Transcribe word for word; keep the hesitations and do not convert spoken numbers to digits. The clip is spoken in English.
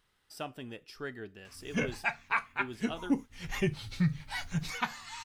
something that triggered this. It was it was other